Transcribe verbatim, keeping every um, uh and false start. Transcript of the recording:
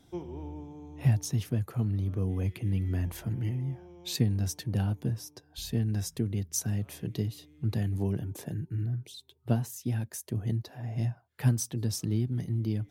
Herzlich willkommen, liebe Awakening Man Familie. Schön, dass du da bist. Schön, dass du dir Zeit für dich und dein Wohlempfinden nimmst. Was jagst du hinterher? Kannst du das Leben in dir